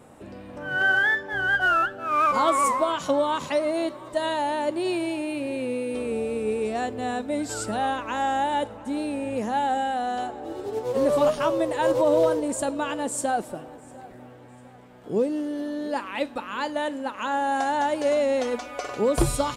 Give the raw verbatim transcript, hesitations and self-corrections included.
أصبح وحيد تاني أنا مش هعديها. اللي فرحان من قلبه هو اللي يسمعنا السقفة. واللعب على العايب والصح